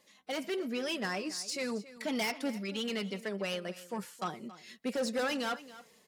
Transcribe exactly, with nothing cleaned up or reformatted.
And it's been really nice to connect with reading in a different way, like for fun. Because growing up,